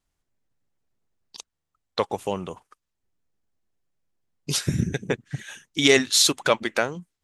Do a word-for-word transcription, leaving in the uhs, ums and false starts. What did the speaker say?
Tocó fondo. Y el subcapitán.